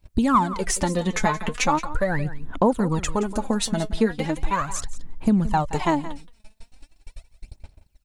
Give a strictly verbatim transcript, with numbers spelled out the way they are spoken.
Beyond extended a tract of chalk prairie, over which one of the horsemen appeared to have passed, him without the head.